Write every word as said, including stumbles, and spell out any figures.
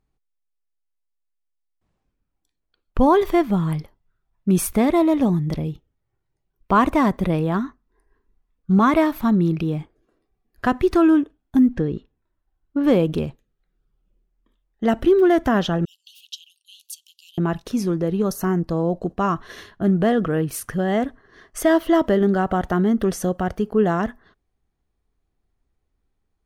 Paul Feval, Misterele Londrei. Partea a treia, Marea Familie. Capitolul unu. Veghe. La primul etaj al magnificei locuințe pe care marchizul de Rio Santo o ocupa în Belgrave Square, se afla pe lângă apartamentul său particular